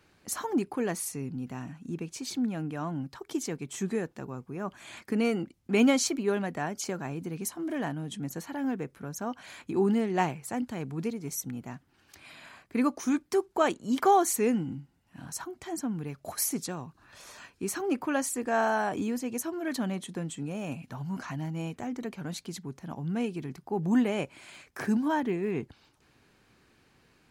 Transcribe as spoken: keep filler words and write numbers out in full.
성 니콜라스입니다. 이백칠십 년경 터키 지역의 주교였다고 하고요. 그는 매년 십이월마다 지역 아이들에게 선물을 나눠주면서 사랑을 베풀어서 오늘날 산타의 모델이 됐습니다. 그리고 굴뚝과 이것은 성탄 선물의 코스죠. 이 성 니콜라스가 이웃에게 선물을 전해주던 중에 너무 가난해 딸들을 결혼시키지 못하는 엄마 얘기를 듣고 몰래 금화를